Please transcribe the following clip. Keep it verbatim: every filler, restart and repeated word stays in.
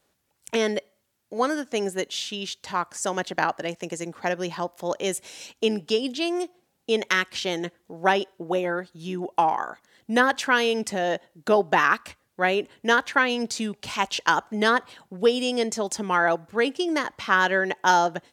And one of the things that she talks so much about that I think is incredibly helpful is engaging in action right where you are, not trying to go back, right? Not trying to catch up, not waiting until tomorrow, breaking that pattern of